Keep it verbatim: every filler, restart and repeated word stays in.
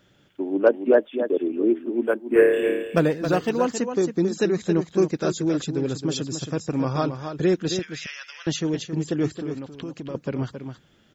سهولت زیات شي د ریلوی سهولت. بله ځاخیل وال صاحب په پنځه څلوېښت نقطو کې تاسو ویل چې د ولسمشر د سفر پر مهال پرېکړه شوې چې پنځه څلوېښت نقطو کې به پرمخ